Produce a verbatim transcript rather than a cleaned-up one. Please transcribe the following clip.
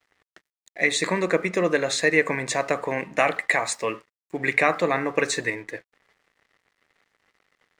È il secondo capitolo della serie cominciata con "Dark Castle", pubblicato l'anno precedente.